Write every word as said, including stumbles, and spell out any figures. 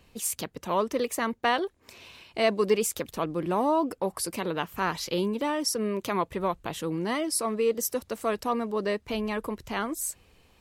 riskkapital till exempel. Eh, både riskkapitalbolag och så kallade affärsänglar som kan vara privatpersoner som vill stötta företag med både pengar och kompetens.